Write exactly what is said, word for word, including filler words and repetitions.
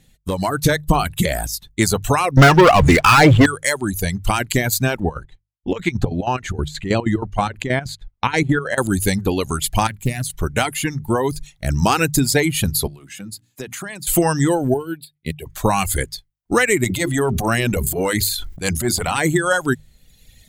The Martech Podcast is a proud member of the I Hear Everything Podcast Network. Looking to launch or scale your podcast? I Hear Everything delivers podcast production, growth, and monetization solutions that transform your words into profit. Ready to give your brand a voice? Then visit I Hear Everything.